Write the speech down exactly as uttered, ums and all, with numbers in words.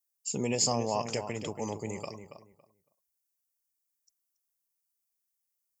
すみれさんは逆にどこの国が